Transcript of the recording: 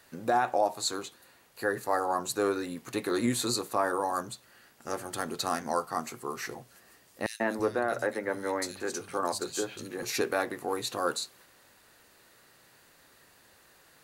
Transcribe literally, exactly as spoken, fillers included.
combat officers carry firearms, though the particular uses of firearms uh, from time to time are controversial. And, and with that, I think I'm going to just turn off this shitbag before he starts.